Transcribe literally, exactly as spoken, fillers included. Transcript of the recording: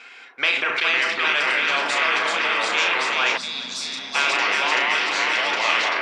Make their plans to